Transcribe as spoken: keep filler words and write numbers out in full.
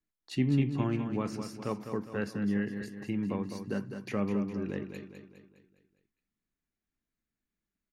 Chimney Point was a stop for passenger steamboats that traveled the lake.